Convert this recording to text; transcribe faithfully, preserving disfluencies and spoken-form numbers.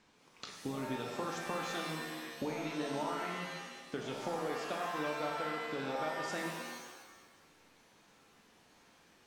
Who will be the first person waiting in line? There's a four-way stop. We all got there. They're about the same.